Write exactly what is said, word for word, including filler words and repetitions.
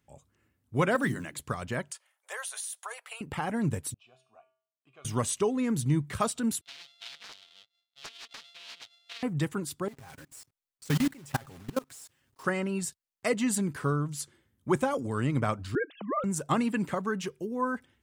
Whatever your next project, there's a spray paint pattern that's just right. Because Rust-Oleum's new custom sp- five different spray patterns. So you can tackle nooks, crannies, edges, and curves without worrying about drips, runs, uneven coverage, or